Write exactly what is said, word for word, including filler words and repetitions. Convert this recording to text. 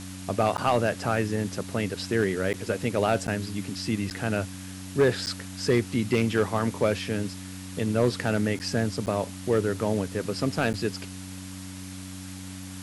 about how that ties into plaintiff's theory, right? Because I think a lot of times you can see these kind of risk, safety, danger, harm questions, and those kind of make sense about where they're going with it. But sometimes it's